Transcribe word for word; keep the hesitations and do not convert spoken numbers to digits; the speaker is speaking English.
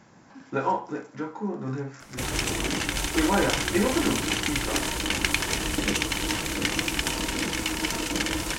Like oh, like Jocko don't have. Wait, why ah? They wanted to keep this ah.